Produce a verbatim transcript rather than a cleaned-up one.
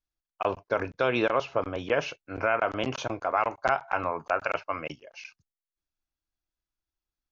El territori de les femelles rarament s'encavalca en el d'altres femelles.